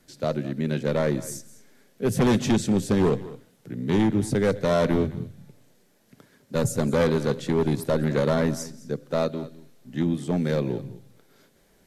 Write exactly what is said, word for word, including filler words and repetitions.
Estado de Minas Gerais. Excelentíssimo senhor, primeiro secretário da Assembleia Legislativa do Estado de Minas Gerais, deputado Dilson Melo.